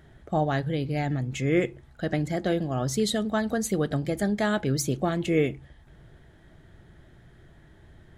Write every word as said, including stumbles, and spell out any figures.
破壞佢哋嘅民主。佢並且對俄羅斯相關軍事活動嘅增加表示關注。